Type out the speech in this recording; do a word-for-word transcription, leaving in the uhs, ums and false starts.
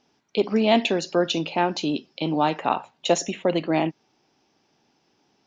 It re-enters Bergen County in Wyckoff just before the Grand.